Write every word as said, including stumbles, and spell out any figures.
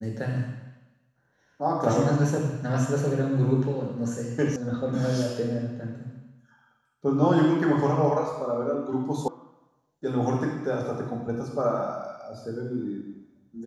Neta. No, que sí. Vas a, nada más vas a ver a un grupo, no sé, a lo mejor no vale la pena tanto. Pues no, yo creo que mejor ahorras para ver al grupo solo. Y a lo mejor te, te, hasta te completas para hacer el,